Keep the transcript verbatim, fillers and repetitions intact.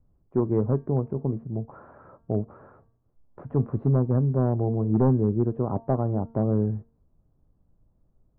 쪽의 활동은 조금 이제 뭐, 뭐, 좀 부심하게 한다, 뭐, 뭐, 이런 얘기로 좀 압박 아닌 압박을